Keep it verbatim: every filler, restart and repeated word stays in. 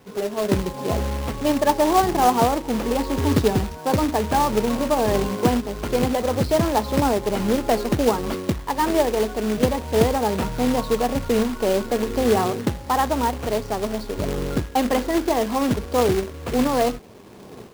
complejo agroindustrial. Mientras el joven trabajador cumplía sus funciones, fue contactado por un grupo de delincuentes, quienes le propusieron la suma de tres mil pesos cubanos, a cambio de que les permitiera acceder al almacén de azúcar refino que éste custodiaba para tomar tres sacos de azúcar. En presencia del joven custodio, uno de estos